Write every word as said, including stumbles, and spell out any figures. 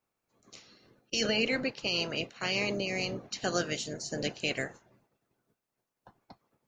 He later became a pioneering television syndicator.